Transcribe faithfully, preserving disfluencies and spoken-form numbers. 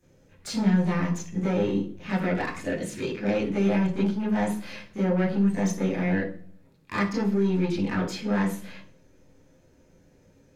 to know that they have our back, so to speak, right? They are thinking of us, they are working with us, they are actively reaching out to us.